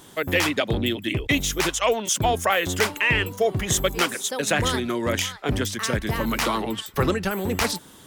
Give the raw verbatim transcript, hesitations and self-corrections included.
A Daily Double meal deal, each with its own small fries, drink, and four-piece McNuggets. There's actually no rush. I'm just excited for McDonald's. For limited time only, prices...